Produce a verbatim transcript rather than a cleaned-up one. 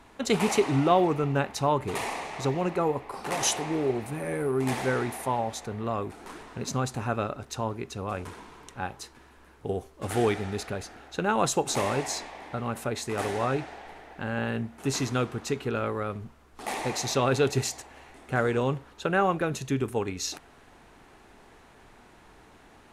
to hit it lower than that target because I want to go across the wall very, very fast and low. And it's nice to have a, a target to aim at, or avoid in this case. So now I swap sides and I face the other way. And this is no particular um, exercise, I just carried on. So now I'm going to do the volleys.